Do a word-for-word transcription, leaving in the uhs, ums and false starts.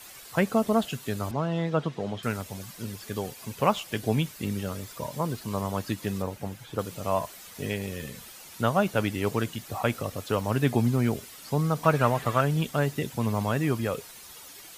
パイカートラッシュっていう名前がちょっと面白いなと思うんですけど、トラッシュってゴミって意味じゃないですか。なんでそんな名前ついてるんだろうと思って調べたら、えー、長い旅で汚れ切ったハイカーたちはまるでゴミのよう。そんな彼らは互いにあえてこの名前で呼び合う。